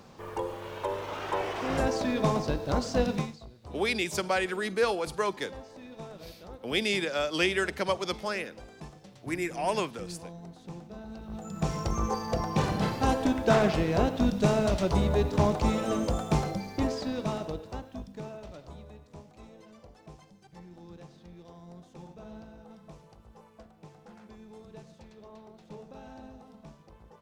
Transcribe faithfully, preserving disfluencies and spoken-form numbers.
We need somebody to rebuild what's broken. We need a leader to come up with a plan. We need all of those things.